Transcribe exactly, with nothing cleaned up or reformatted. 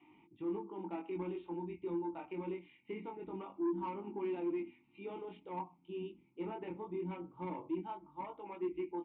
জনুক্রম কাকে বলে, সমবৃত্তি অঙ্গ কাকে বলে, সেই সঙ্গে তোমরা উদাহরণ করে রাখবে। শিয়ন ও স্টক কি। এবার দেখো বিভাগ ঘ, বিভাগ ঘ তোমাদের যে